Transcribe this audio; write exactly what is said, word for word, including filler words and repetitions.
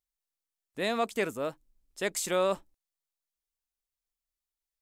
電話来てるぞ。チェックしろ。